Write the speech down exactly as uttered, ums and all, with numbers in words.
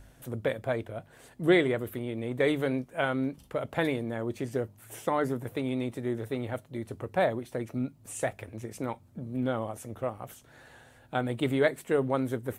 for the bit of paper, really everything you need. They even um, put a penny in there, which is the size of the thing you need to do, the thing you have to do to prepare, which takes seconds. It's not no arts and crafts. And they give you extra ones of the